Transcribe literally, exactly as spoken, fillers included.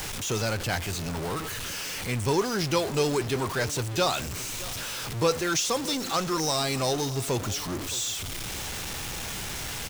so that attack isn't going to work. And voters don't know what Democrats have done. But there's something underlying all of the focus groups.